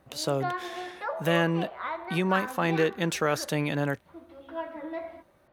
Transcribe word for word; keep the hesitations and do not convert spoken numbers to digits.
episode, then you might find it interesting and entertaining.